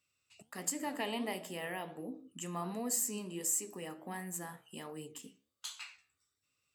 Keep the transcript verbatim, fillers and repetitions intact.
Katika kalenda ya Kiarabu, Jumamosi ndiyo siku ya kwanza ya wiki.